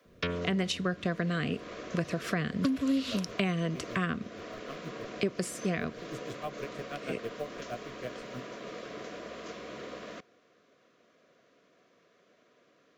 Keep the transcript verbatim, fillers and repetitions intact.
And then she worked overnight with her friend. Unbelievable. And um, it was, you know... It,